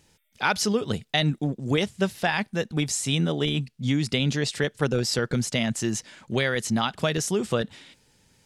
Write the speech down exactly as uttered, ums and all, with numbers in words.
Absolutely. And with the fact that we've seen the league use Dangerous Trip for those circumstances where it's not quite a slew foot,